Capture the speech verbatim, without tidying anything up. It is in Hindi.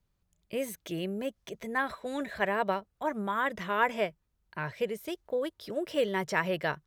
इस गेम में कितना ख़ून खराबा और मार धाड़ है। आखिर इसे कोई क्यों खेलना चाहेगा?